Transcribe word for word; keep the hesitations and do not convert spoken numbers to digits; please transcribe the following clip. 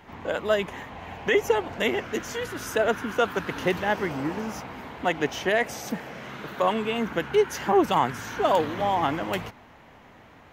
Uh, like, they set, they it's used to set up some stuff that the kidnapper uses, like the checks, the phone games, but it goes on so long. I'm like,